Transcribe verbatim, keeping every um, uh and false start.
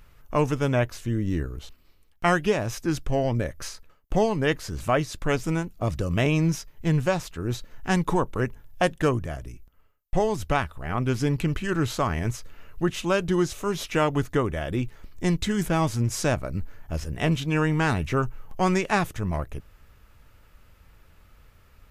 over the next few years. Our guest is Paul Nix. Paul Nix is Vice President of Domains, Investors, and Corporate at GoDaddy. Paul's background is in computer science, which led to his first job with GoDaddy in two thousand seven as an engineering manager on the aftermarket.